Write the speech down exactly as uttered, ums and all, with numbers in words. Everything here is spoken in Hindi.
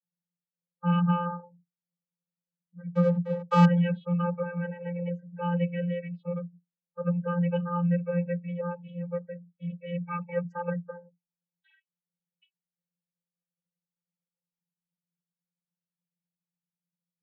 गाने का नाम निर्भय करके याद नहीं है, बट ठीक है, काफी अच्छा लगता है।